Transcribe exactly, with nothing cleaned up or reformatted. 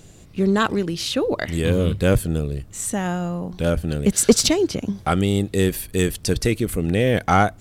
you're not really sure. Yeah, mm-hmm. definitely. So definitely, it's it's changing. I mean, if if to take it from there, I